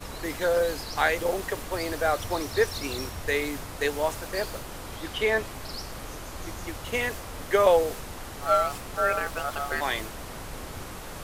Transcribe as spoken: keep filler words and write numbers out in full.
because I don't complain about twenty fifteen. They they lost to Tampa. You can't you, you can't go uh, further line